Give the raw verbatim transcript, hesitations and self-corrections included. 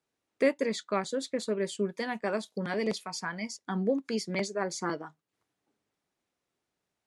Té tres cossos que sobresurten a cadascuna de les façanes amb un pis més d'alçada.